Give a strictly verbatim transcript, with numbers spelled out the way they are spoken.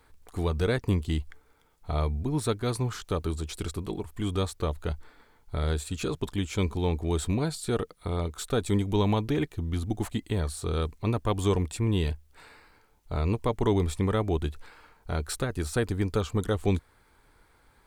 квадратненький. Был заказан в Штатах за четыреста долларов плюс доставка. Сейчас подключен к Long Voice Master. Кстати, у них была моделька без буковки S. Она по обзорам темнее. Ну, попробуем с ним работать. Кстати, с сайта Vintage Microphone